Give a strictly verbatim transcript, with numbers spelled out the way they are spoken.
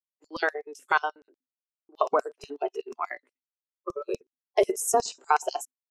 learned from what worked and what didn't work. It's such a process.